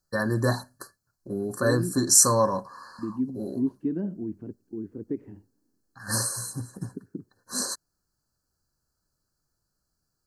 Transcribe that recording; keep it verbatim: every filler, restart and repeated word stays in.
يعني ضحك وفاهم فاهم، في إثارة بيجيب و... فلوس كده ويفرت ويفرتكها.